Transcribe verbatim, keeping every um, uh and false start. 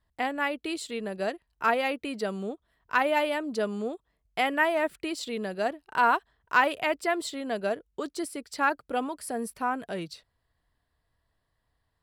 N I T Srinagar, I I T Jammu, I I am Jammu, N I F T Srinagar आ I H M Srinagar उच्च शिक्षाक प्रमुख संस्थान अछि।